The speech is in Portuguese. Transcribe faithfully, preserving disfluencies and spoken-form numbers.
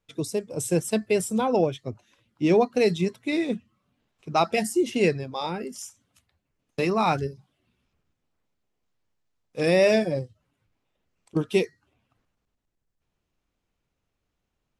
eu sempre, você sempre pensa na lógica. E eu acredito que, que dá P S G, né? Mas, sei lá, né? É, porque